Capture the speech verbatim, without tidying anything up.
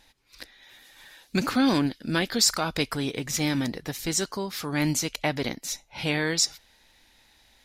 McCrone microscopically examined the physical forensic evidence, hairs,